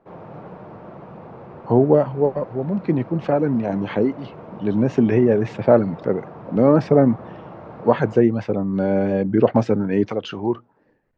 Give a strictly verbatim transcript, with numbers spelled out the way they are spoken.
هو هو هو ممكن يكون فعلًا يعني حقيقي للناس اللي هي لسه فعلًا مبتدئة، إنما مثلًا واحد زيي مثلًا بيروح مثلًا إيه تلات شهور